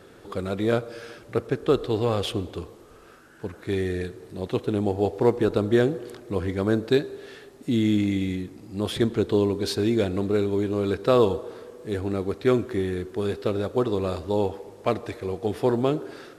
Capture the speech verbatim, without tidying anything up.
Canarias respecto a estos dos asuntos, porque nosotros tenemos voz propia también, lógicamente, y no siempre todo lo que se diga en nombre del Gobierno del Estado es una cuestión que puede estar de acuerdo las dos partes que lo conforman,